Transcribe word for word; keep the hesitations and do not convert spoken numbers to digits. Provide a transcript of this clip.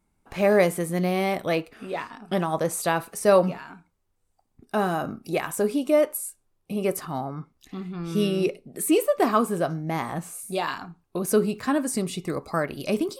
Paris, isn't it? Like, yeah. And all this stuff. So, yeah. Um, yeah. So he gets, he gets home. Mm-hmm. He sees that the house is a mess. Yeah. So he kind of assumes she threw a party. I think he